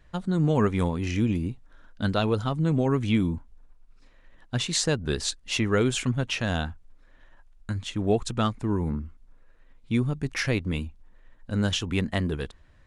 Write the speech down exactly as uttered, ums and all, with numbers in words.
Have no more of your Julie, and I will have no more of you." As she said this, she rose from her chair, and she walked about the room. "You have betrayed me, and there shall be an end of it.